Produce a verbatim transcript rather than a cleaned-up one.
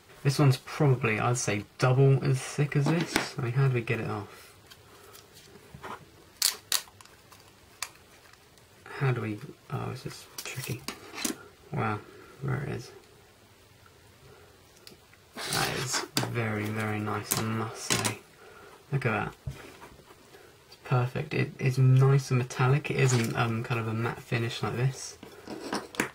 This one's probably, I'd say, double as thick as this. I mean, how do we get it off? How do we... Oh, this is tricky. Wow, there it is. That is very, very nice, I must say. Look at that. It's perfect. It, it's nice and metallic. It isn't um, kind of a matte finish like this.